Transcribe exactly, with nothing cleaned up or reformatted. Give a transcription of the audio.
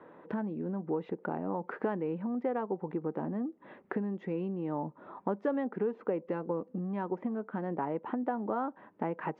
못하는 이유는 무엇일까요? 그가 내 형제라고 보기보다는 그는 죄인이요. 어쩌면 그럴 수가 있다고, 있냐고 생각하는 나의 판단과 나의 가치